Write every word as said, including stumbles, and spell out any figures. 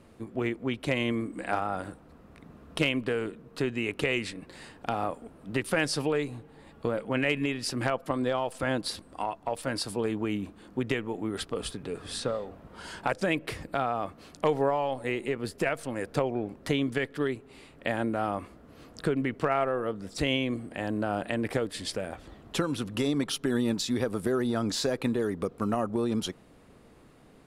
we we came uh, came to to the occasion. Uh, defensively, when they needed some help from the offense, uh, offensively we we did what we were supposed to do. So I think uh, overall it, it was definitely a total team victory, and uh, couldn't be prouder of the team and uh, and the coaching staff. In terms of game experience, you have a very young secondary, but Bernard Williams